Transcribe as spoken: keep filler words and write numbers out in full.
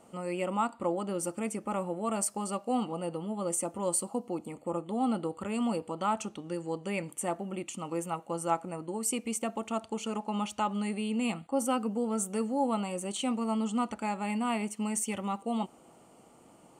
Єрмак проводив закриті переговори з Козаком. Вони домовилися про сухопутні кордони до Криму і подачу туди води. Це публічно визнав Козак невдовзі після початку широкомасштабної війни. Козак був здивований, зачем була нужна така війна, ведь ми з Єрмаком